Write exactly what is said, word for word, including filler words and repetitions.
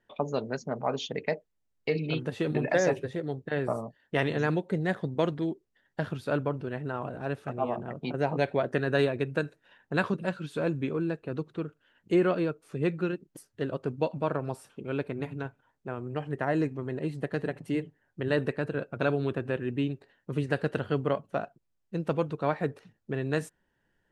حظر الناس من بعض الشركات طب اللي ده شيء ممتاز، للاسف. ده شيء ممتاز. اه يعني انا ممكن ناخد برضو اخر سؤال برضو، ان احنا عارف يعني طبعا انا اكيد عايز اتفضل. حضرتك وقتنا ضيق جدا. هناخد اخر سؤال بيقول لك يا دكتور، ايه رأيك في هجرة الاطباء بره مصر؟ يقول لك ان احنا لما بنروح نتعالج ما بنلاقيش دكاترة كتير، بنلاقي الدكاترة اغلبهم متدربين، مفيش دكاترة خبرة. فانت برضو كواحد من الناس